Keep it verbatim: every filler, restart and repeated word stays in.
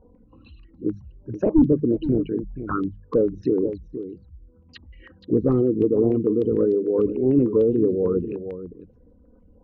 was the second book in the Cantor um, Gold series. Was honored with a Lambda Literary Award and a Goldie Award.